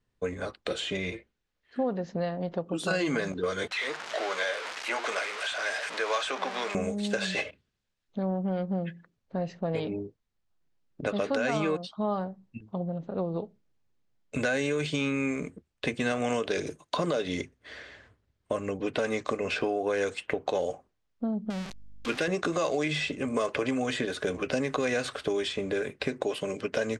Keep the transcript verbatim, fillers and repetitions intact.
になったし、そうですね。見たこ食材とあります。面ではね、結構ね、良くなりましたね。で、和食ブームも来たし。うん、うん、うん。確かに。うん、だえ、から普代用段、はい。あ、ごめんなさい、どうぞ。代用品的なもので、かなり、あの、豚肉の生姜焼きとか、うん、うん。豚肉が美味しい、まあ鶏も美味しいですけど、豚肉が安くて美味しいんで、結構その豚肉